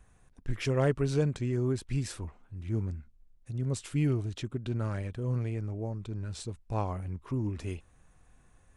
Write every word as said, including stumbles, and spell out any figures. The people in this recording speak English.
The picture I present to you is peaceful and human, and you must feel that you could deny it only in the wantonness of power and cruelty.